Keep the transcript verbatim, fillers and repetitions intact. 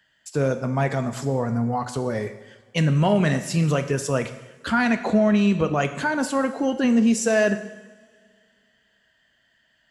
the, the mic on the floor and then walks away. In the moment, it seems like this like kind of corny, but like kind of sort of cool thing that he said.